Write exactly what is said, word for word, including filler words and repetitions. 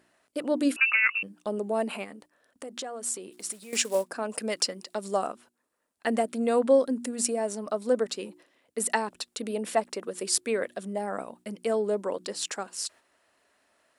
It will be on the one hand, that jealousy is the usual concomitant of love, and that the noble enthusiasm of liberty is apt to be infected with a spirit of narrow and illiberal distrust.